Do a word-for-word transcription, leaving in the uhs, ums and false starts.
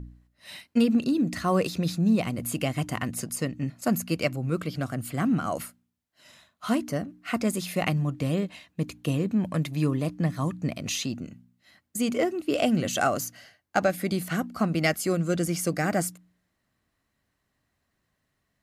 Neben ihm traue ich mich nie, eine Zigarette anzuzünden, sonst geht er womöglich noch in Flammen auf. Heute hat er sich für ein Modell mit gelben und violetten Rauten entschieden. Sieht irgendwie englisch aus, aber für die Farbkombination würde sich sogar das